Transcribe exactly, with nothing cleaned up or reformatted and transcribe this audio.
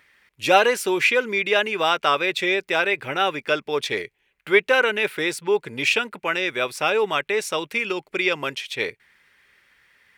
જ્યારે સોશિયલ મીડિયાની વાત આવે છે ત્યારે ઘણા વિકલ્પો છે. ટ્વિટર અને ફેસબુક નિઃશંકપણે વ્યવસાયો માટે સૌથી લોકપ્રિય મંચ છે.